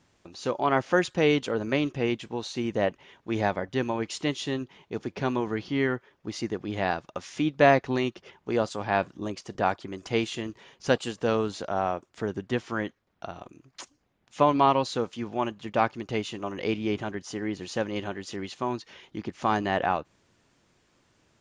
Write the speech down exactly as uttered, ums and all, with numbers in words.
So on our first page, or the main page, we'll see that we have our demo extension. If we come over here, we see that we have a feedback link. We also have links to documentation, such as those uh, for the different um, phone models. So if you wanted your documentation on an eighty-eight hundred series or seventy-eight hundred series phones, you could find that out